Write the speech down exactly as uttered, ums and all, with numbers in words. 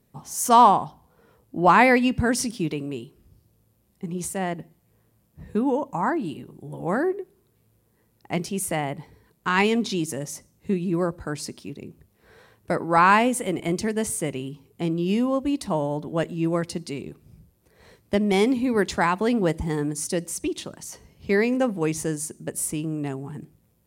Saul, why are you persecuting me? And he said, who are you, Lord? And he said, I am Jesus, who you are persecuting. But rise and enter the city, and you will be told what you are to do. The men who were traveling with him stood speechless, hearing the voices but seeing no one.